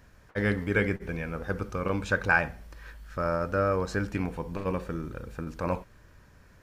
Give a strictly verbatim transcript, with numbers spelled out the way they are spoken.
حاجة كبيرة جدا يعني. أنا بحب الطيران بشكل عام، فده وسيلتي المفضلة في ال- في التنقل.